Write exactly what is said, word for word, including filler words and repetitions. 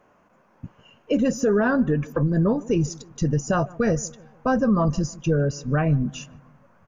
It is surrounded from the northeast to the southwest by the Montes Jurus Range.